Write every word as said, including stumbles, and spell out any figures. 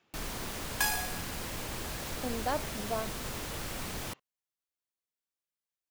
стендап два